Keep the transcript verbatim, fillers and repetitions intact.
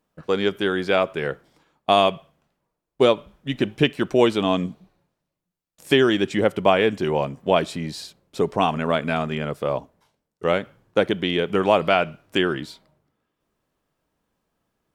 Plenty of theories out there. Uh, well, you could pick your poison on theory that you have to buy into on why she's so prominent right now in the N F L, right? That could be, a, there are a lot of bad theories.